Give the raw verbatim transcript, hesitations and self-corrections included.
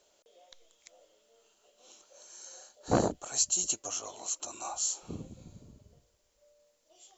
простите пожалуйста нас